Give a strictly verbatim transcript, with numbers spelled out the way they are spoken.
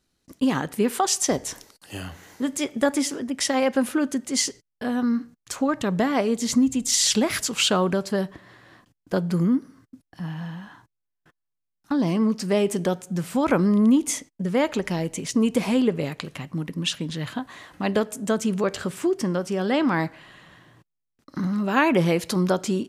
ja, het weer vastzet. Ja. Dat, dat is wat ik zei, eb en vloed. Het, is, um, het hoort daarbij. Het is niet iets slechts of zo dat we dat doen. Uh, alleen moeten weten dat de vorm niet de werkelijkheid is. Niet de hele werkelijkheid, moet ik misschien zeggen. Maar dat, dat die wordt gevoed en dat die alleen maar waarde heeft omdat hij